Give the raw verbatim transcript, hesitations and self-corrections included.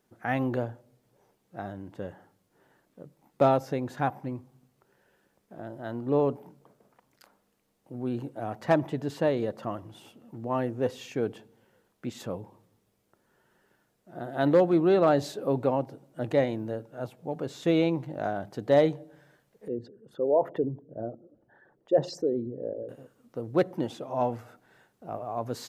anger and uh, bad things happening. And, and Lord, we are tempted to say at times why this should be so. Uh, and Lord, we realize, oh God, again, that as what we're seeing uh, today is so often uh, just the uh, the witness of uh, of a